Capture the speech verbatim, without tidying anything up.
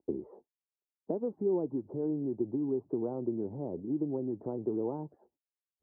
Ace. Ever feel like you're carrying your to-do list around in your head even when you're trying to relax?